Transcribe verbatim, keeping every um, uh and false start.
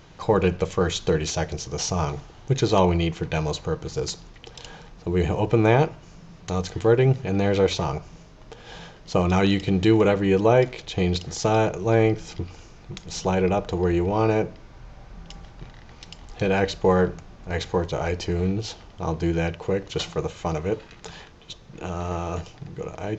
recorded the first thirty seconds of the song, which is all we need for demos purposes. So we open that, now it's converting, and there's our song. So now you can do whatever you like, change the side length, slide it up to where you want it, hit export, export to iTunes. I'll do that quick just for the fun of it. Just uh, go to